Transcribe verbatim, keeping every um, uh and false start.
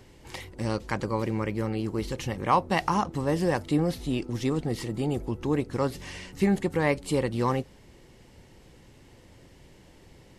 kada govorimo o regionu jugoistočne Evrope, a povezuje aktivnosti u životnoj sredini i kulturi kroz filmske projekcije, radionice,